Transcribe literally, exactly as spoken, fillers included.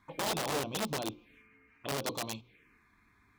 Hola, hola, menos mal. Ahora me toca a mí.